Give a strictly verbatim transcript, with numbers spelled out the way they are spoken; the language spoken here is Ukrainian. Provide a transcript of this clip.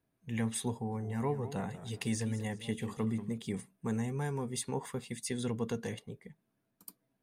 Для обслуговування робота, який заміняє п'ятьох робітників, ми наймаємо вісьмох фахівців з робототехніки.